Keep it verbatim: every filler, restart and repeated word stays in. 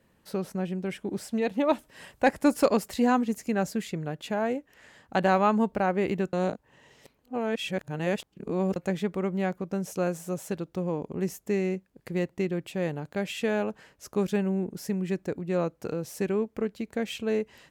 co snažím trošku usměrňovat, tak to, co ostříhám, vždycky nasuším na čaj a dávám ho právě i do toho, takže podobně jako ten sléz zase do toho listy, květy do čaje na kašel. Z kořenů si můžete udělat sirup proti kašli,